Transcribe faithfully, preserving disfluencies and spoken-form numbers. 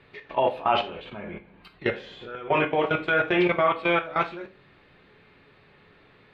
of Azure maybe. Yes, uh, one important uh, thing about uh, Azure